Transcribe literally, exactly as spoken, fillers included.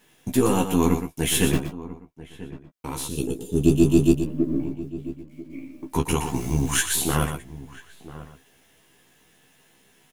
Delator, než se jako trochu muž s námi.